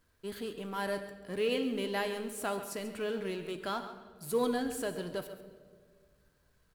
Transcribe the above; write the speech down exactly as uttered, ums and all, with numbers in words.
تاریخی عمارت rail Nilayam south central railway کا زونل صدر دفتر